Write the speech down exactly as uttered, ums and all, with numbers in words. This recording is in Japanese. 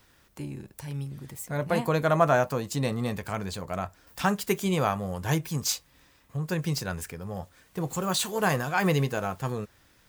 っていうタイミングですよね。やっぱりこれからまだあといちねんにねんってかかるでしょうから、短期的にはもう大ピンチ、本当にピンチなんですけども、でもこれは将来長い目で見たら多分